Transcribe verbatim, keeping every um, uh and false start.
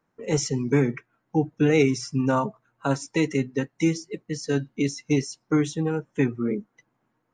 Eisenberg, who plays Nog, has stated that this episode is his personal favorite.